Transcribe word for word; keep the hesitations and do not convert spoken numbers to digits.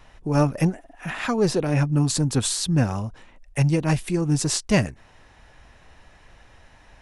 Well, and how is it I have no sense of smell, and yet I feel there's a stench?